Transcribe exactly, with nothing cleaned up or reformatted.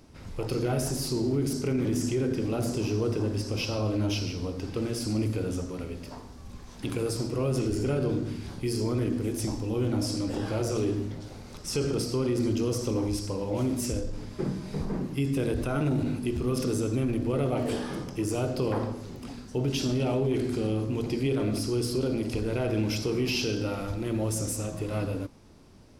Vatrogasci su uvijek spremni riskirati vlastite živote da bi spašavali naše živote. To ne smijemo nikada zaboraviti. I kada smo prolazili zgradom, i Zvone i predsjednik Polovina su nam pokazali sve prostorije, između ostalog i spavaonice, i teretanu, i prostor za dnevni boravak, i zato obično ja uvijek motiviram svoje suradnike da radimo što više, da nema osam sati rada.